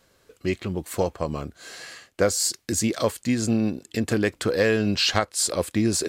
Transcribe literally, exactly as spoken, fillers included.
Mecklenburg-Vorpommern, dass Sie auf diesen intellektuellen Schatz, auf dieses